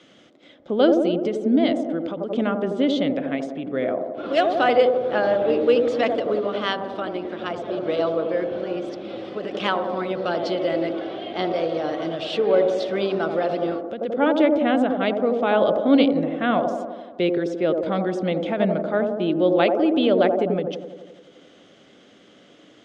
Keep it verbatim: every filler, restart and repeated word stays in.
Pelosi dismissed Republican opposition to high-speed rail. We'll fight it. Uh, we, we expect that we will have the funding for high-speed rail. We're very pleased with the California budget and a, and a, uh, an assured stream of revenue. But the project has a high-profile opponent in the House. Bakersfield Congressman Kevin McCarthy will likely be elected majority.